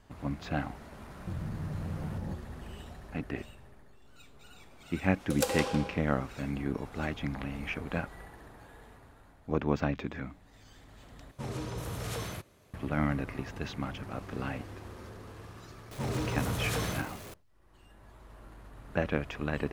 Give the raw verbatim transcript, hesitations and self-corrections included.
won't tell. I did. He had to be taken care of, and you obligingly showed up. What was I to do? I've learned at least this much about the light. You cannot shut down. Better to let it